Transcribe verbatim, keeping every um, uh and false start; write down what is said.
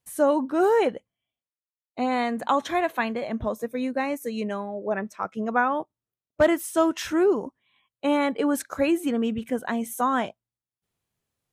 So good. And I'll try to find it and post it for you guys so you know what I'm talking about. But it's so true. And it was crazy to me because I saw it